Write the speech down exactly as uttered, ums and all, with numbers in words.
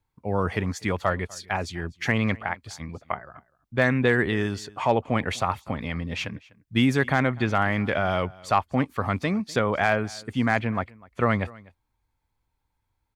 or hitting steel targets as you're training and practicing with a firearm. Then there is hollow point or soft point ammunition. These are kind of designed uh, soft point for hunting. So as if you imagine like throwing a